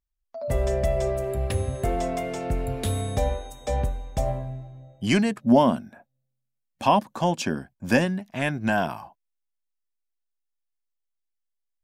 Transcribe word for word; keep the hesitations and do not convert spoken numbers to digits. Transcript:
Unit one. Pop Culture Then and Now.